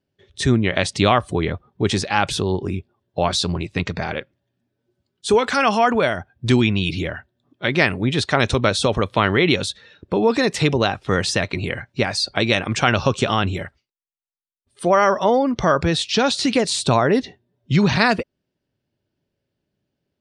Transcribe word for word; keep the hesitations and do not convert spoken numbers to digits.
tune your S D R for you, which is absolutely awesome when you think about it. So what kind of hardware do we need here? Again, we just kind of talked about software-defined radios, but we're going to table that for a second here. Yes, again, I'm trying to hook you on here. For our own purpose, just to get started, you have